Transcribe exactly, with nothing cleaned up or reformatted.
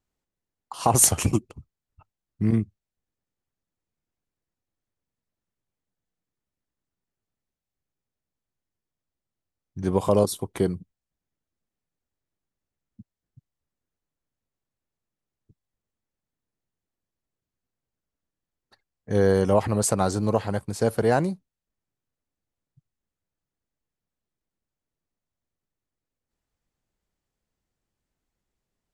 حصل. مم. دي بقى خلاص فكنا. إيه لو احنا مثلا عايزين نروح هناك نسافر يعني؟